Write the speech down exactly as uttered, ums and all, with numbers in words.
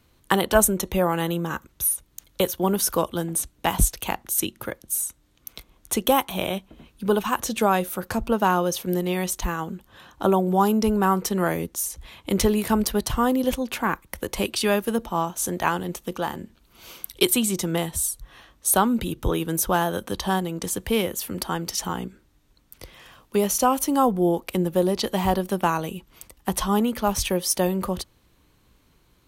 and it doesn't appear on any maps. It's one of Scotland's best-kept secrets. To get here, you will have had to drive for a couple of hours from the nearest town, along winding mountain roads, until you come to a tiny little track that takes you over the pass and down into the glen. It's easy to miss. Some people even swear that the turning disappears from time to time. We are starting our walk in the village at the head of the valley, a tiny cluster of stone cottages.